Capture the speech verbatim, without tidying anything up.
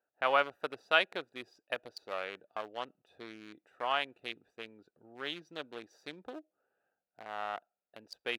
However, for the sake of this episode, I want to try and keep things reasonably simple uh, and speak